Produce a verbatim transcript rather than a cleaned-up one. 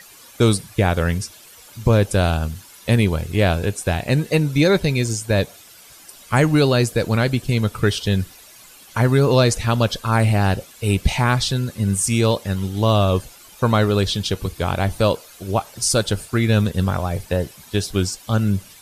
those gatherings. But um, anyway, yeah, it's that. And and the other thing is, is that I realized that when I became a Christian, I realized how much I had a passion and zeal and love for my relationship with God. I felt what, such a freedom in my life that just was un,